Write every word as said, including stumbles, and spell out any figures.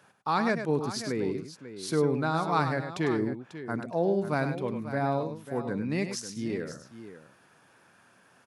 I had both slaves, so now I had two, and all went on well for the next year.